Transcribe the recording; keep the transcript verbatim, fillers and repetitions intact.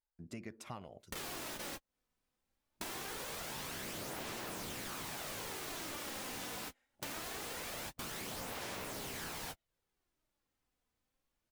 dig a tunnel to the